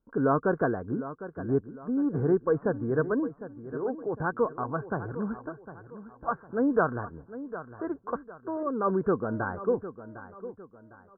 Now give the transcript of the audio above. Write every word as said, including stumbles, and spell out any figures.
लकरका लागि यति धेरै पैसा दिएर पनि यो कोठाको अवस्था हेर्नुहोस् त, बस्नै डर लाग्ने। फेरि कस्तो नमिठो गन्ध आएको।